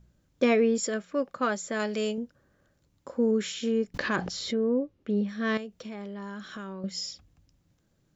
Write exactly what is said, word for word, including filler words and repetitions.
There is a food court selling Kushikatsu behind Kaela's house.